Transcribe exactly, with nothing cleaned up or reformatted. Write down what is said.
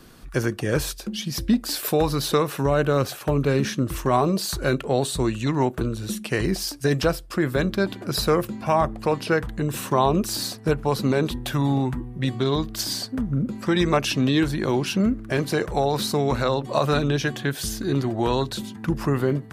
As a guest, she speaks for the Surfriders Foundation France and also Europe in this case. They just presented a surf park project in France that was meant to be built pretty much near the ocean, and they also help other initiatives in the world to prevent